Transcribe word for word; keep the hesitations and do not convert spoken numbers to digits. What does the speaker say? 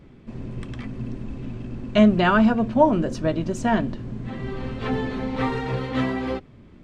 And now I have a poem that's ready to send.